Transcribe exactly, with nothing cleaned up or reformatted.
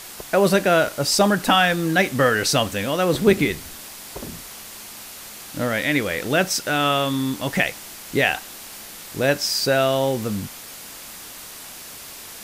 That was like a, a summertime night bird or something. Oh, that was wicked. All right, anyway, let's, um, okay, yeah. Let's sell the